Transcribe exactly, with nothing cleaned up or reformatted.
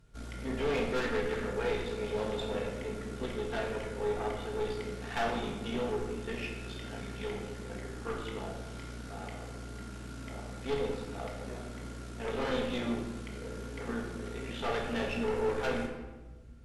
You're doing it very, very different ways. I mean, you almost went in completely diametrically opposite ways in how you deal with these issues, how you deal with your personal uh, uh, feelings about them. And I was wondering if you, if you saw the connection or, or how you